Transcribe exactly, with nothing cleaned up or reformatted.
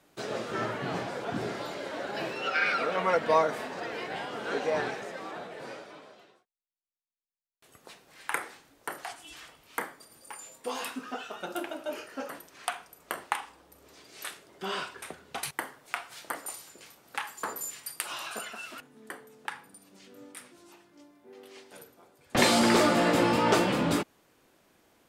I'm gonna barf again. Fuck! Fuck!